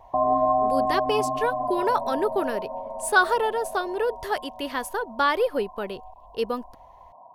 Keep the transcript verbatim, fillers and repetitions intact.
ବୁଦାପେଷ୍ଟର କୋଣ ଅନୁକୋଣରେ ସହରର ସମୃଦ୍ଧ ଇତିହାସ ବାରି ହୋଇପଡ଼େ ଏବଂ